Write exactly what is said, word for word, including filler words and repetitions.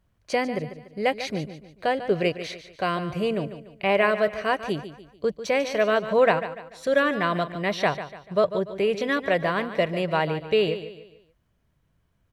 चंद्र, लक्ष्मी, कल्पवृक्ष, कामधेनु, ऐरावत हाथी, उच्चैःश्रवा घोड़ा, सुरा नामक नशा व उत्तेजना प्रदान करने वाले पेय।